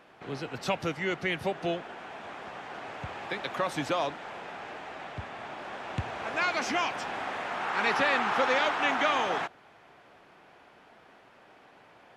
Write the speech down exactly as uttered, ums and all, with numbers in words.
Was at the top of European football. I think the cross is on. And now the shot! And it's in for the opening goal.